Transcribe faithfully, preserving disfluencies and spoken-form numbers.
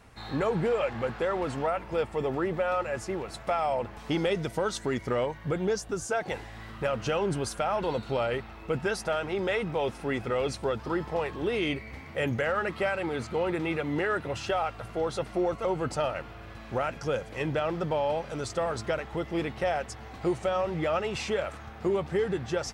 No good, but there was Ratcliffe for the rebound as he was fouled. He made the first free throw, but missed the second. Now Jones was fouled on the play, but this time he made both free throws for a three-point lead, and Barron Academy is going to need a miracle shot to force a fourth overtime. Ratcliffe inbounded the ball, and the Stars got it quickly to Katz, who found Yanni Schiff, who appeared to just